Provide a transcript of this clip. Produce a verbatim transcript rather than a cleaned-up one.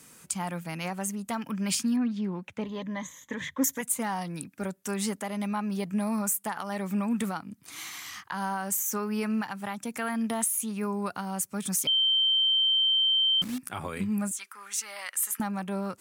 Čároven, já vás vítám u dnešního dílu, který je dnes trošku speciální, protože tady nemám jednoho hosta, ale rovnou dva. A jsou jim Vráťa Kalenda, C E O společnosti. Ahoj. Moc děkuju, že se s náma do